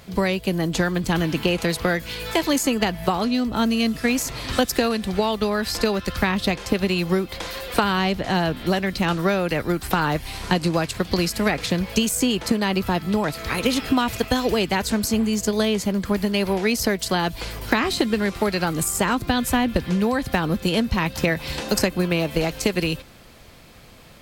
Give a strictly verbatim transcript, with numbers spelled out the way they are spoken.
break, and then Germantown into Gaithersburg. Definitely seeing that volume on the increase. Let's go into Waldorf, still with the crash activity. Route five, uh, Leonardtown Road at Route five. Uh, do watch for police direction. D C, two ninety-five North. Right as you come off the Beltway, that's where I'm seeing these delays heading toward the Naval Research Lab. Crash had been reported on the southbound side, but northbound with the impact here. Looks like we may have the activity